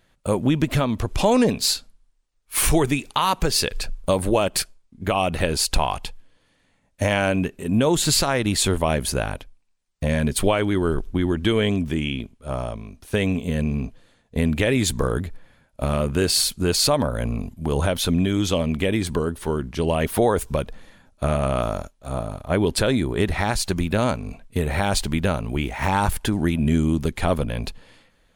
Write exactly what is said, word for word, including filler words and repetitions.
uh, we become proponents for the opposite of what God has taught. And no society survives that. And it's why we were we were doing the um, thing in in Gettysburg uh, this this summer, and we'll have some news on Gettysburg for July fourth. But uh, uh, I will tell you, it has to be done. It has to be done. We have to renew the covenant.